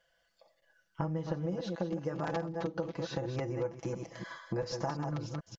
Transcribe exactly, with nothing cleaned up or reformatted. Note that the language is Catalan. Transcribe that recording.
A més a més que li llevaren tot el que s'havia divertit gastant en els